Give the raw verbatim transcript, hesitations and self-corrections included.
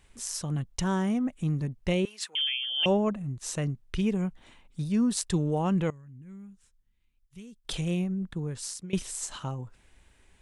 once on a time in the days when the Lord and Saint Peter used to wander on earth, they came to a smith's house.